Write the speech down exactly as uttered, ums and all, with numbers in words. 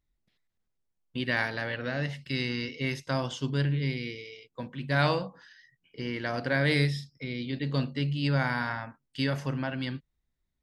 Mira, la verdad es que he estado súper eh, complicado. Eh, la otra vez eh, yo te conté que iba, que iba a formar mi empresa.